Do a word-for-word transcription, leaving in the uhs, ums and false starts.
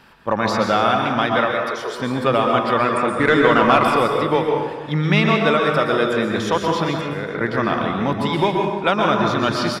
Promessa da anni, mai veramente sostenuta dalla maggioranza al Pirellone, a marzo attivo in meno della metà delle aziende socio-sanitarie regionali. Il motivo? La non adesione al sistema